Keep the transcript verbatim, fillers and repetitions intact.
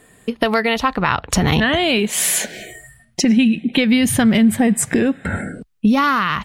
that we're going to talk about tonight. Nice. Did he give you some inside scoop? Yeah.